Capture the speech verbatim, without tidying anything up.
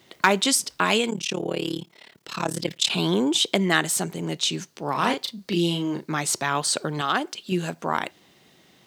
I just, I enjoy positive change, and that is something that you've brought, being my spouse or not. You have brought